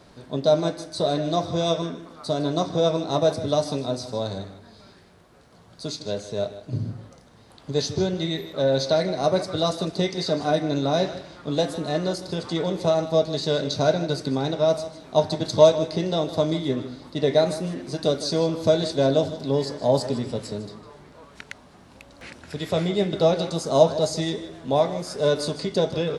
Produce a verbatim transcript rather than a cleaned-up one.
und damit zu, einem noch höheren, zu einer noch höheren Arbeitsbelastung als vorher. Zu Stress, ja. Wir spüren die äh, steigende Arbeitsbelastung täglich am eigenen Leib und letzten Endes trifft die unverantwortliche Entscheidung des Gemeinderats auch die betreuten Kinder und Familien, die der ganzen Situation völlig wehrlos ausgeliefert sind. Für die Familien bedeutet es auch, dass sie morgens äh, zur Kita